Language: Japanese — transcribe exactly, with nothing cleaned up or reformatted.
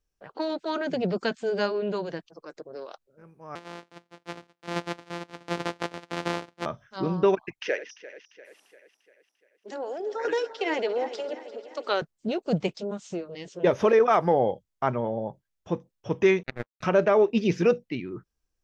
高校の時部活が運動部だったとかってことは。え、まあ、運動はああ。嫌いです。でも運動大嫌いでウォーキングとかよくできますよね、そいや、れって。それはもう、あの、ポポテ体を維持するっていう